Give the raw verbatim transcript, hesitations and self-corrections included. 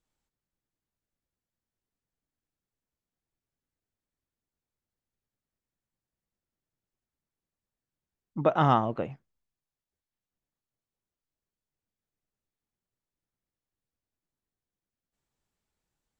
Va- Ajá, ok.